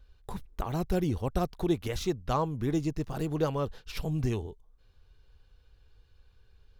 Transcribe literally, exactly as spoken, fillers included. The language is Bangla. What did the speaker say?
খুব তাড়াতাড়ি হঠাৎ করে গ্যাসের দাম বেড়ে যেতে পারে বলে আমার সন্দেহ।